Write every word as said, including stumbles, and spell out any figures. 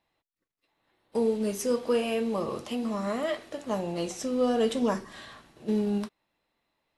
Ừ, ngày xưa quê em ở Thanh Hóa, tức là ngày xưa nói chung là ừm,